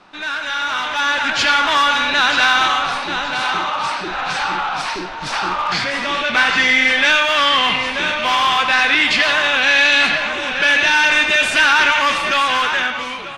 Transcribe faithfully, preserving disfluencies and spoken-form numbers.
مدینه و مادری که به درد سر افتاده بود.